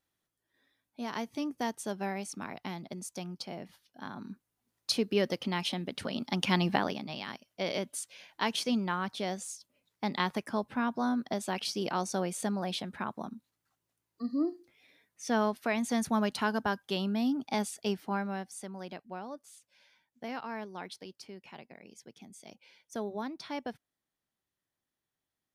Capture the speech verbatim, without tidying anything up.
Yeah, I think that's a very smart and instinctive um, to build the connection between Uncanny Valley and A I. It's actually not just an ethical problem, it's actually also a simulation problem. Mm-hmm. So, for instance, when we talk about gaming as a form of simulated worlds, there are largely two categories we can say. So, one type of